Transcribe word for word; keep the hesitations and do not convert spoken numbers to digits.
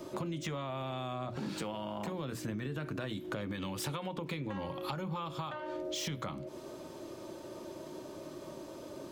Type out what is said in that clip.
こんにちは。こんにちは。今日はですね、めでたくだいいっかいめの坂本健吾のアルファ波週間